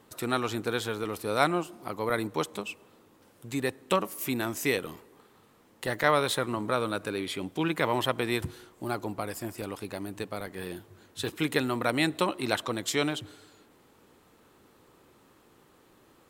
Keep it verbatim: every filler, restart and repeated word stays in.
gestionar los intereses de los ciudadanos, a cobrar impuestos, director financiero, que acaba de ser nombrado en la televisión pública. Vamos a pedir una comparecencia, lógicamente, para que se explique el nombramiento y las conexiones